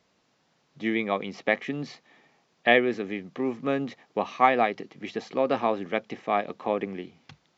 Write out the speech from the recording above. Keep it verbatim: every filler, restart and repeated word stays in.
During our inspections, areas of improvement were highlighted which the slaughterhouse rectified accordingly.